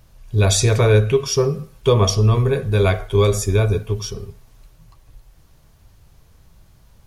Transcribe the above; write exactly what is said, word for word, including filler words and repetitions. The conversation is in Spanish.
La Sierra de Tucson toma su nombre de la actual ciudad de Tucson.